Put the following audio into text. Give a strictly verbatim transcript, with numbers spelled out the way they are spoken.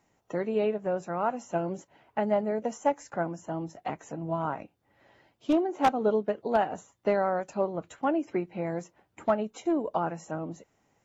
thirty-eight of those are autosomes, and then there are the sex chromosomes X and Y. Humans have a little bit less. There are a total of twenty-three pairs, twenty-two autosomes.